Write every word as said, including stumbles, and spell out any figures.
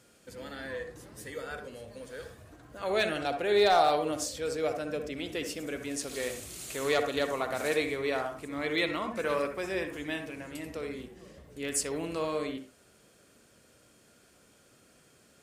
¿La semana se iba a dar como, como se dio? No, bueno, en la previa uno, yo soy bastante optimista y siempre pienso que, que voy a pelear por la carrera y que, voy a, que me va a ir bien, ¿no? Pero después del primer entrenamiento y, y el segundo y